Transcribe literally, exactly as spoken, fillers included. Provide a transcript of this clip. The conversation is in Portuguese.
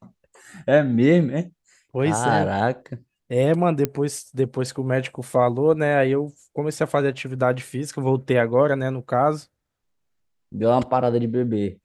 É mesmo, é? Pois é. Caraca. É, mano, depois, depois que o médico falou, né? Aí eu comecei a fazer atividade física, voltei agora, né, no caso. Deu uma parada de beber.